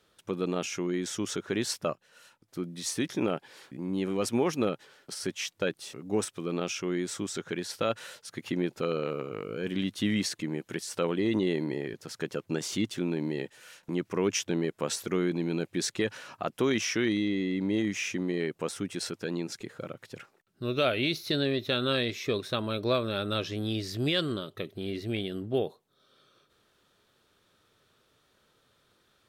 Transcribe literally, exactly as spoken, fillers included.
Господа нашего Иисуса Христа. Тут действительно невозможно сочетать Господа нашего Иисуса Христа с какими-то релятивистскими представлениями, так сказать, относительными, непрочными, построенными на песке, а то еще и имеющими, по сути, сатанинский характер. Ну да, истина ведь она еще, самое главное, она же неизменна, как неизменен Бог.